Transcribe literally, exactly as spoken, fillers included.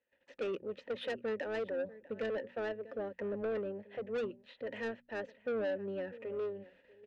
state which the shepherd idle, begun at five o'clock in the morning, had reached at half past four in the afternoon.